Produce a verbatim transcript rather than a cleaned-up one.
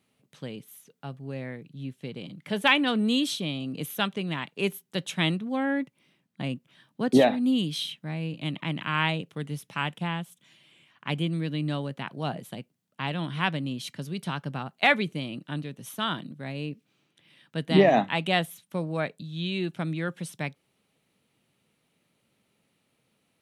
place of where you fit in? Because I know niching is something that it's the trend word. Like, what's yeah. your niche, right? And and I, for this podcast, I didn't really know what that was. Like, I don't have a niche because we talk about everything under the sun, right? But then yeah. I guess for what you, from your perspective,